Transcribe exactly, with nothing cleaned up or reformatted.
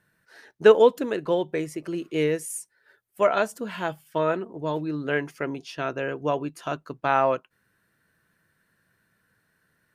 The ultimate goal basically is for us to have fun while we learn from each other, while we talk about